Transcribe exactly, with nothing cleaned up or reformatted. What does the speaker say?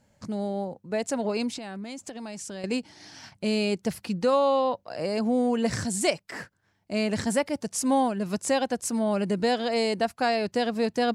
אנחנו בעצם רואים שהמיינסטרים הישראלי, תפקידו הוא לחזק, לחזק את עצמו, לבצר את עצמו, לדבר דווקא יותר ויותר